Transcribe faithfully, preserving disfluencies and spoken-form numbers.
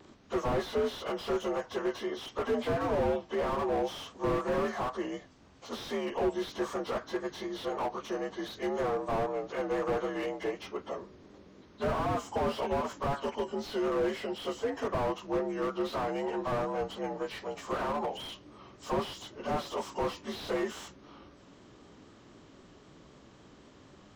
devices and certain activities, but in general the animals were very happy to see all these different activities and opportunities in their environment, and they readily engage with them. There are of course a lot of practical considerations to think about when you're designing environmental enrichment for animals. First, it has to of course be safe